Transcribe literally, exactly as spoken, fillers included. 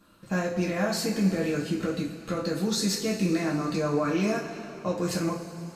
Θα επηρεάσει την περιοχή πρωτευούσης και τη Νέα Νότια Ουαλία, όπου η θερμοκρασία